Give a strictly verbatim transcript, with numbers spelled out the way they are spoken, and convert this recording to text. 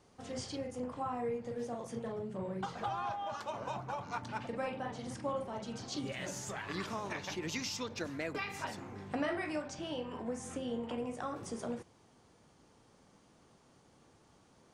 After a steward's inquiry, the results are null and void. The Brady Bunch are disqualified due to cheating. Yes. Are you calling us cheaters? You shut your mouth. A member of your team was seen getting his answers on a